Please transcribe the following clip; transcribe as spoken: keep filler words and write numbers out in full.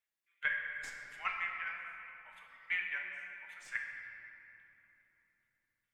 that is one millionth of a millionth of a second.